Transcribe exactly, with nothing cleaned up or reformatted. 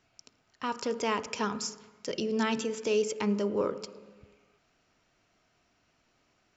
After that comes the United States and the world.